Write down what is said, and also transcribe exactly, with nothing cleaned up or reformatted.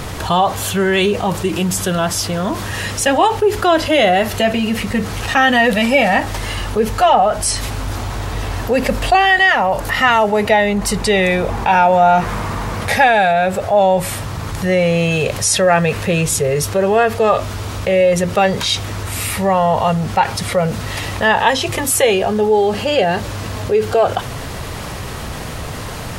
part three of the installation. So what we've got here, Debbie, if you could pan over here, we've got, we could plan out how we're going to do our curve of the ceramic pieces, but what I've got is a bunch from um, back to front. Now, as you can see on the wall here, we've got